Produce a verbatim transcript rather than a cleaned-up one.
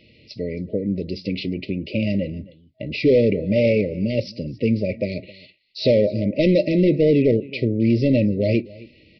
It's very important, the distinction between can and, and should or may or must and things like that. So, um, and, the, and the ability to, to reason and write